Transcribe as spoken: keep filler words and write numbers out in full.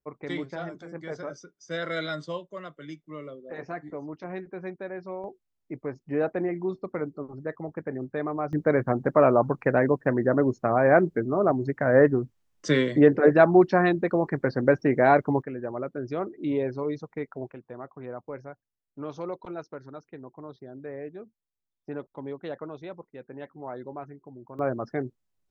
porque sí, mucha o sea, gente se empezó... Se, se relanzó con la película, la verdad. Exacto, sí. Mucha gente se interesó y pues yo ya tenía el gusto, pero entonces ya como que tenía un tema más interesante para hablar porque era algo que a mí ya me gustaba de antes, ¿no? La música de ellos. Sí. Y entonces ya mucha gente como que empezó a investigar, como que les llamó la atención y eso hizo que como que el tema cogiera fuerza, no solo con las personas que no conocían de ellos, sino conmigo que ya conocía porque ya tenía como algo más en común con la demás gente.